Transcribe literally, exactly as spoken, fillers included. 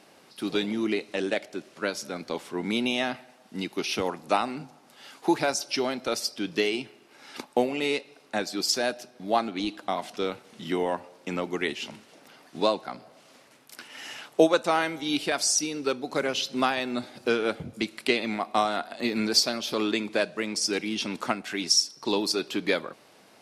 to the newly elected President of Romania, Nicu Șordan, who has joined us today only, as you said, one week after your inauguration. Welcome. Over time, we have seen the Bucharest Nine uh, became uh, an essential link that brings the region countries closer together.